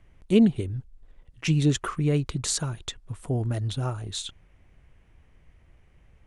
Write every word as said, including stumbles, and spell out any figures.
In him, Jesus created sight before men's eyes.